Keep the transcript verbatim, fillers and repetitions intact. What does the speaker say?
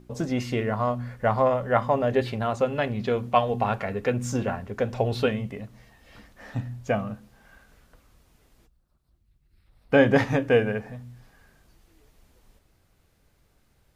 自己写，然后然后然后呢就请他说，那你就帮我把它改得更自然，就更通顺一点，这样。对对对对对。